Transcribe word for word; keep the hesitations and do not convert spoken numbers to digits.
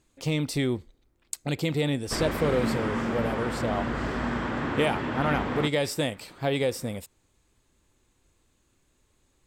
came to when it came to any of the set photos or whatever. So yeah, I don't know. What do you guys think? How do you guys think?